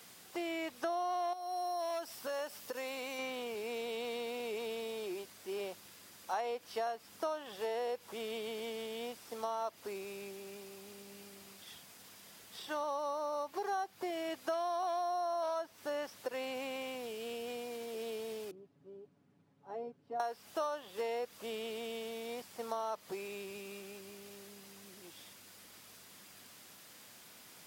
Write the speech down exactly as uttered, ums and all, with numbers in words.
Ти до сестриці, а й часто же письма пиш, що брати до сестриці, а й часто же письма пиш.